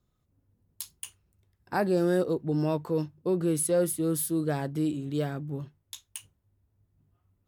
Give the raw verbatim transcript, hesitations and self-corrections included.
A ga-enwe okpomọkụ, ogo Celsius ga-adị iri abụọ.